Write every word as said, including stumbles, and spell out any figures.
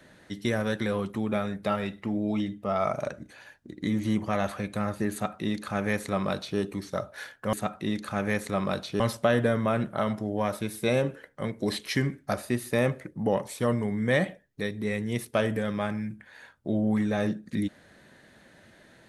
et qu'avec les retours dans le temps et tout, il part, il vibre à la fréquence et ça, il traverse la matière et tout ça. Donc, ça, il traverse la matière. Donc, Spider-Man a un pouvoir assez simple, un costume assez simple. Bon, si on nous met les derniers Spider-Man où il a